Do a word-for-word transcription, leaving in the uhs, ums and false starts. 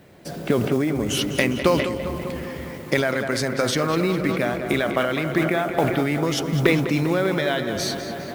que obtuvimos en Tokio, en la representación olímpica y la paralímpica, obtuvimos veintinueve medallas.